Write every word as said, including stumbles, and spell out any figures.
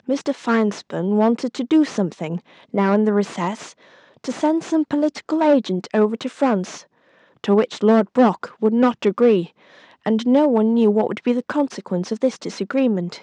Mister Finespun wanted to do something, now in the recess, to send some political agent over to France, to which Lord Brock would not agree, and no one knew what would be the consequence of this disagreement.